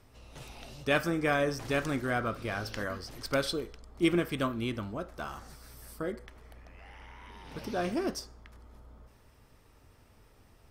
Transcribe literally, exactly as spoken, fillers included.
Definitely, guys, definitely grab up gas barrels, especially even if you don't need them. What the frig? What did I hit?